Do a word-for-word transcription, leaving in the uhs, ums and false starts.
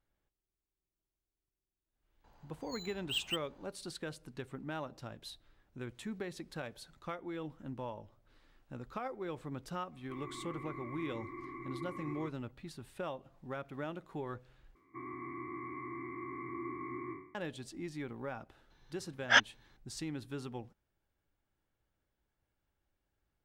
Before we get into stroke, let's discuss the different mallet types. There are two basic types, cartwheel and ball. Now the cartwheel from a top view looks sort of like a wheel and is nothing more than a piece of felt wrapped around a core. Advantage, it's easier to wrap. Disadvantage, the seam is visible